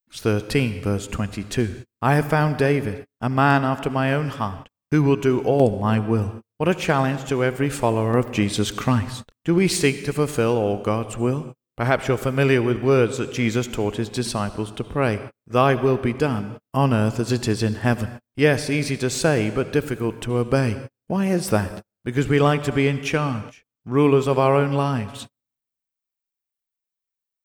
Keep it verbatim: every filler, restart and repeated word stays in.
thirteen, verse twenty-two. I have found David, a man after my own heart, who will do all my will. What a challenge to every follower of Jesus Christ. Do we seek to fulfill all God's will? Perhaps you're familiar with words that Jesus taught his disciples to pray. Thy will be done, on earth as it is in heaven. Yes, easy to say, but difficult to obey. Why is that? Because we like to be in charge, rulers of our own lives.